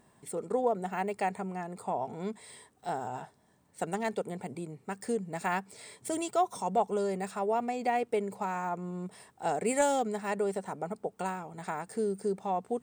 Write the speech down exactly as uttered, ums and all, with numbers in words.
ส่วนร่วมนะคะในการทำงานของเอ่อสำนักงานตรวจเงินแผ่นดินมากขึ้นนะคะซึ่งนี่ก็ขอบอกเลยนะคะว่าไม่ได้เป็นความเอ่อริเริ่มนะคะโดยสถาบันพระปกเกล้านะคะคือคือพอพูด